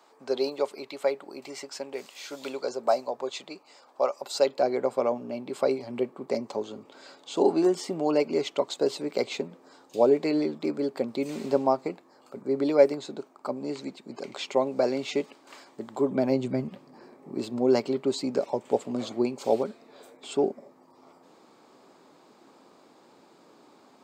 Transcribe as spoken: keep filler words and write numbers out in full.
the range of eighty-five to eighty-six hundred should be looked as a buying opportunity or upside target of around ninety-five hundred to ten thousand. So we will see more likely a stock specific action. Volatility will continue in the market, but we believe I think so the companies which with a strong balance sheet with good management is more likely to see the outperformance going forward. So